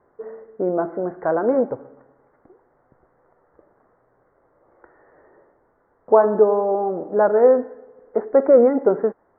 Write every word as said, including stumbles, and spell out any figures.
y máximo escalamiento. Cuando la red es pequeña, entonces